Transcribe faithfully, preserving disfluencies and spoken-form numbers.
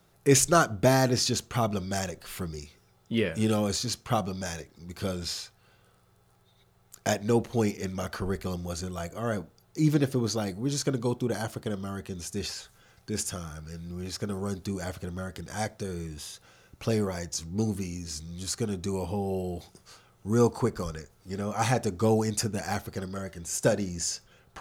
it's not bad. It's just problematic for me. Yeah. You know, it's just problematic because at no point in my curriculum was it like, all right, even if it was like, we're just going to go through the African Americans this this time, and we're just going to run through African American actors, playwrights, movies, and just going to do a whole real quick on it. You know, I had to go into the African American studies